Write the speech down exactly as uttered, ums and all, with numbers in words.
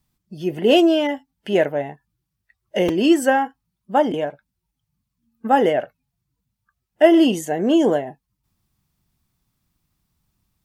Явление первое. Элиза, Валер. Валер. Элиза, милая,